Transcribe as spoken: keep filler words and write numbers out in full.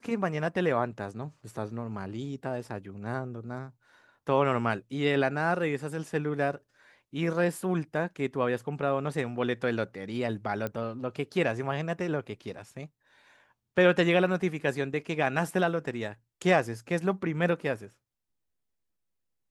que mañana te levantas, ¿no? Estás normalita, desayunando, nada, todo normal. Y de la nada revisas el celular y resulta que tú habías comprado, no sé, un boleto de lotería, el baloto, lo que quieras, imagínate lo que quieras, ¿sí? Pero te llega la notificación de que ganaste la lotería. ¿Qué haces? ¿Qué es lo primero que haces?